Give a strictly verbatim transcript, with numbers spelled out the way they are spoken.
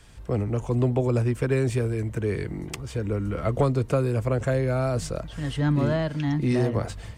Bueno, nos contó un poco las diferencias de entre, o sea, lo, lo, a cuánto está de la Franja de Gaza. Es una ciudad y, moderna. Y claro. demás.